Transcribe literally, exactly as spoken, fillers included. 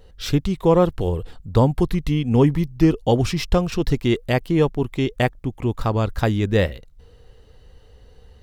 সেটি করার পর, দম্পতিটি নৈবেদ্যের অবশিষ্টাংশ থেকে একে অপরকে এক টুকরো খাবার খাইয়ে দেয়।